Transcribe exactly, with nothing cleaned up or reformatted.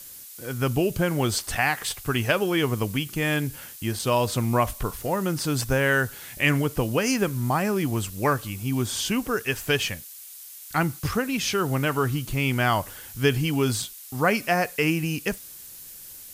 the bullpen was taxed pretty heavily over the weekend. You saw some rough performances there. And with the way that Miley was working, he was super efficient. I'm pretty sure whenever he came out that he was right at eighty, if